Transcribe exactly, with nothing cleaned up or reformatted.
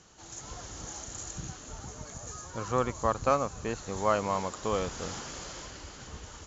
жорик вартанов песня вай мама кто это